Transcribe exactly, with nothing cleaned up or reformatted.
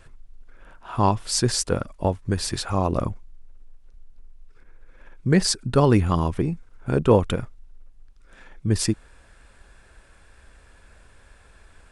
half-sister of Missus Harlowe. Miss Dolly Harvey, her daughter. Missy